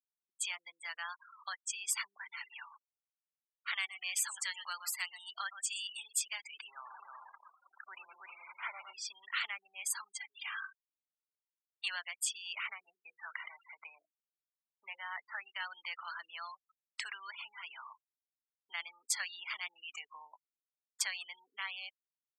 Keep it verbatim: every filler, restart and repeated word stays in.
믿지 않는 자가 어찌 상관하며 하나님의 성전과 우상이 어찌 일치가 되리요. 우리는 우리는 살아계신 하나님의 성전이라. 이와 같이 하나님께서 가라사대 내가 저희 가운데 거하며 두루 행하여 나는 저희 하나님이 되고 저희는 나의